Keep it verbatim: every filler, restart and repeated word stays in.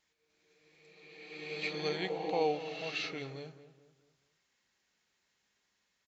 человек паук машины